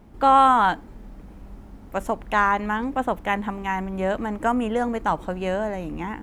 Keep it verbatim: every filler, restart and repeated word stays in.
ก็ประสบการณ์มั้งประสบการณ์ทำงานมันเยอะมันก็มีเรื่องไปตอบเขาเยอะอะไรอย่างเงี้ย